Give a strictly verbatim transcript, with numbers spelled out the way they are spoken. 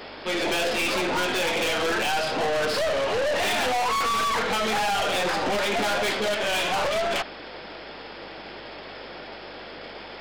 The best eighteenth birthday I could ever ask for, so thank you all so much for coming out and supporting Cafe Cook and helping